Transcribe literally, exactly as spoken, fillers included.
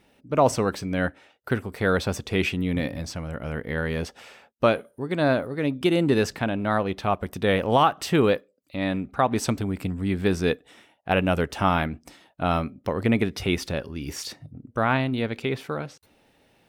but also works in their critical care resuscitation unit and some of their other areas. But we're gonna we're gonna get into this kind of gnarly topic today. A lot to it, and probably something we can revisit at another time. Um, but we're gonna get a taste at least. Brian, you have a case for us?